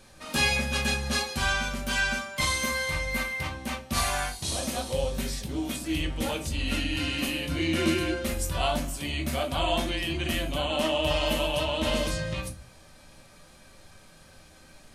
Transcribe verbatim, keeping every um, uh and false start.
Водоводы, шлюзы, плотины, станции, каналы, дренаж.